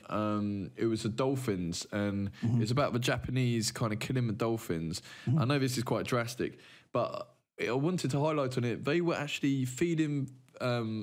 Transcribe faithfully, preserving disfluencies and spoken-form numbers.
Um, it was the dolphins, and mm-hmm. it's about the Japanese kind of killing the dolphins. Mm-hmm. I know this is quite drastic, but I wanted to highlight on it. They were actually feeding um,